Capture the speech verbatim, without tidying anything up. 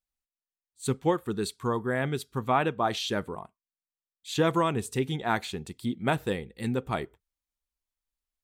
Support for this program is provided by Chevron. Chevron is taking action to keep methane in the pipe.